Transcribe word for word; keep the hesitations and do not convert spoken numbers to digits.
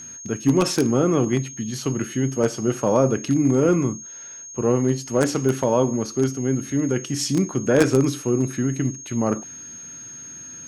daqui uma semana alguém te pedir sobre o filme, tu vai saber falar. Daqui um ano, provavelmente tu vai saber falar algumas coisas também do filme. Daqui cinco, dez anos, se for um filme que te marcou.